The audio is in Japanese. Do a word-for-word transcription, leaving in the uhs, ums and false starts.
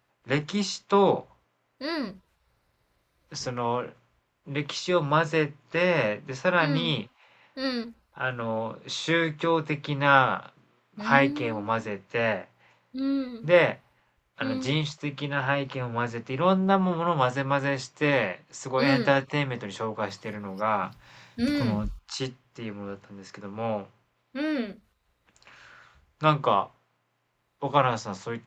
歴史と、うん、その、歴史を混ぜて、で、さらうん、に、うん、あの、宗教的なう背景もん、混ぜて、うん、で、あの、うん、人種的な背景も混ぜて、いろんなものを混ぜ混ぜして、すごいエンタうん、ーテインメントに紹介してるのが、うこのん、地っていうものだったんですけども、うん。なんか、若菜さん、そういっ